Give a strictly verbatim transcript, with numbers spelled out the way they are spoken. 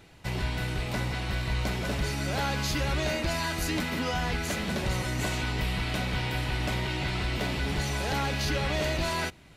Coming out to play tonight. I'm coming out.